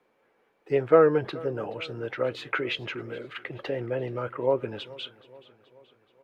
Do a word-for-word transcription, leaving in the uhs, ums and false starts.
The environment of the nose and the dried secretions removed contain many microorganisms.